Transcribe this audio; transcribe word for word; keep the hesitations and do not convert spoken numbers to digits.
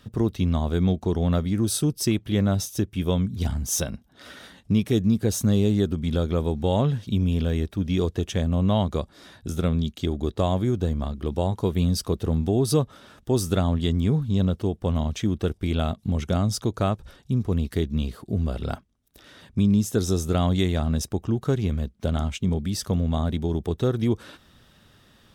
proti novemu koronavirusu cepljena s cepivom Janssen. Nekaj dni kasneje je dobila glavobol, imela je tudi otečeno nogo. Zdravnik je ugotovil, da ima globoko vensko trombozo, po zdravljenju je nato ponoči utrpela možgansko kap in po nekaj dneh umrla. Minister za zdravje Janez Poklukar je med današnjim obiskom v Mariboru potrdil,